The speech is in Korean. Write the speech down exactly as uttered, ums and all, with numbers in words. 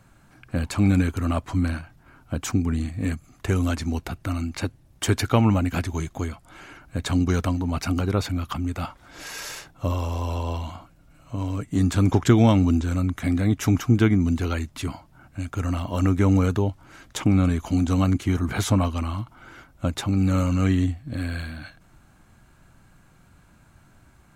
청년의 그런 아픔에 충분히 대응하지 못했다는 죄책감을 많이 가지고 있고요. 정부 여당도 마찬가지라 생각합니다. 어, 어, 인천국제공항 문제는 굉장히 중증적인 문제가 있죠. 그러나 어느 경우에도 청년의 공정한 기회를 훼손하거나 청년의